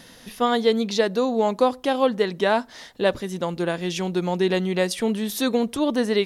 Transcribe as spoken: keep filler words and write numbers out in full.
Enfin, Yannick Jadot ou encore Carole Delga. La présidente de la région demandait l'annulation du second tour des élections.